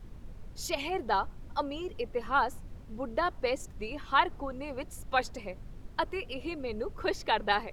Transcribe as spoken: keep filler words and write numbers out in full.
ਸ਼ਹਿਰ ਦਾ ਅਮੀਰ ਇਤਿਹਾਸ ਬੁਡਾਪੇਸਟ ਦੇ ਹਰ ਕੋਨੇ ਵਿੱਚ ਸਪੱਸ਼ਟ ਹੈ, ਅਤੇ ਇਹ ਮੈਨੂੰ ਖੁਸ਼ ਕਰਦਾ ਹੈ।